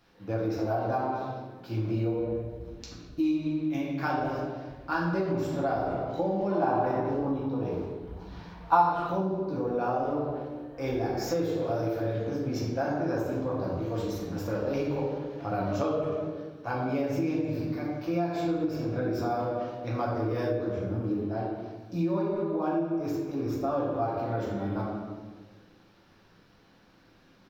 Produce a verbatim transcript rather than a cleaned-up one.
de Risaralda, Quindío y en Caldas han demostrado cómo la red de monitoreo ha controlado el acceso a diferentes visitantes a este importante ecosistema estratégico para nosotros. También se identifican qué acciones se han realizado en materia de educación ambiental y hoy cuál es el estado del Parque Nacional Napo.